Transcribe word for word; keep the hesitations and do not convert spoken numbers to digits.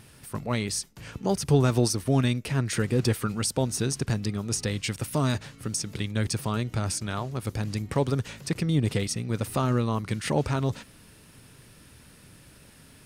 different ways. Multiple levels of warning can trigger different responses depending on the stage of the fire, from simply notifying personnel of a pending problem to communicating with a fire alarm control panel